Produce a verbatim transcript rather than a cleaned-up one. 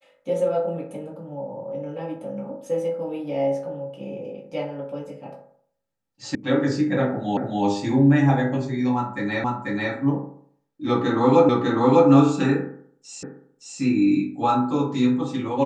ya se va convirtiendo como en un hábito, ¿no? O sea, ese hobby ya es como que ya no lo puedes dejar. Sí, creo que sí, que era como, como si un mes había conseguido mantener, mantenerlo. Lo que luego, lo que luego no sé si cuánto tiempo, si luego